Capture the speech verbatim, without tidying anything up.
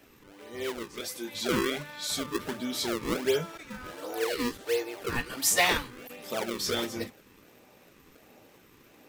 Here with Mister Joey, super producer Brenda. Oh, baby, Platinum Sound. Platinum Sounds.